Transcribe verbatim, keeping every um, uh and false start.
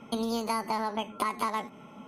নিয়ে যেতে হবে, টাটা।